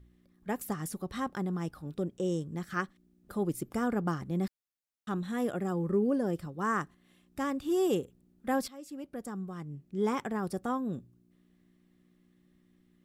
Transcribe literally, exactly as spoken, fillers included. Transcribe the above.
รักษาสุขภาพอนามัยของตนเองนะคะโควิด สิบเก้า ระบาดเนี่ยนะทำให้เรารู้เลยค่ะว่าการที่เราใช้ชีวิตประจำวันและเราจะต้อง